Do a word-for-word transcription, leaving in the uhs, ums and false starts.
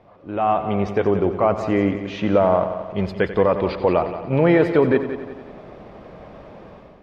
la Ministerul Educației și la Inspectoratul Școlar. Nu este o de